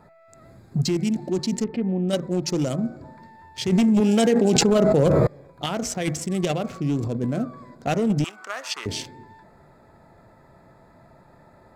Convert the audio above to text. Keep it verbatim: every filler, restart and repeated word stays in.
যেদিন কোচি থেকে মুন্নার পৌঁছলাম সেদিন মুন্নারে পৌঁছবার পর আর সাইট সিনে যাবার সুযোগ হবে না, কারণ দিন প্রায় শেষ।